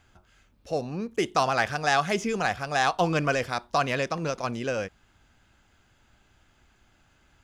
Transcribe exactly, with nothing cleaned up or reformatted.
ผมติดต่อมาหลายครั้งแล้วให้ชื่อมาหลายครั้งแล้วเอาเงินมาเลยครับตอนนี้เลยต้องเนื้อตอนนี้เลย